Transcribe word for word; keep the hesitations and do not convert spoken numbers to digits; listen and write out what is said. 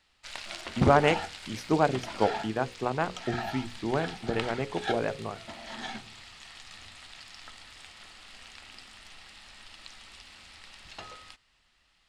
Ivanek izugarrizko idazlana utzi zuen bere graneko koadernoan.